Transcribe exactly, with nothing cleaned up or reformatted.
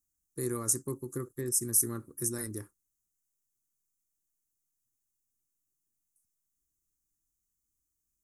pero hace poco creo que, si no estoy mal, es la India.